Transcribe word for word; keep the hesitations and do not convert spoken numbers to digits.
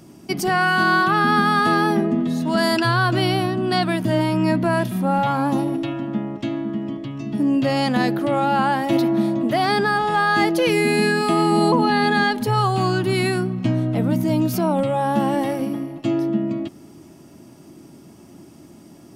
Times when I've been everything but fine, and then I cried, then I lied to you when I've told you everything's alright.